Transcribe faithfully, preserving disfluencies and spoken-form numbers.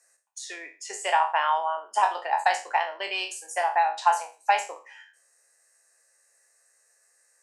to to set up our um, to have a look at our Facebook analytics and set up our advertising for Facebook.